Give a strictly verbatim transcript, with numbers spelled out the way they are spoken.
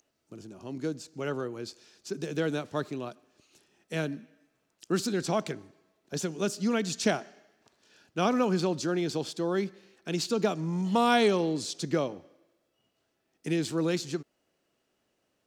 what is it now, Home Goods, whatever it was. So they're in that parking lot. And we're sitting there talking. I said, well, let's, you and I just chat. Now, I don't know his whole journey, his whole story, and he's still got miles to go in his relationship.